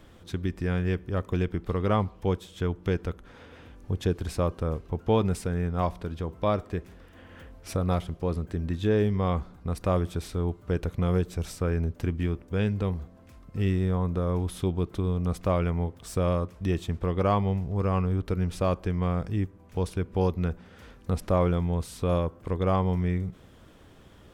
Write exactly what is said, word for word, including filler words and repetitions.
Će biti jedan lijep, jako lijepi program, počet će u petak u četiri sata popodne sa jedan after job party sa našim poznatim di džejima, nastavit će se u petak na večer sa jednim tribute bandom i onda u subotu nastavljamo sa dječjim programom u rano jutarnjim satima i poslije podne nastavljamo sa programom i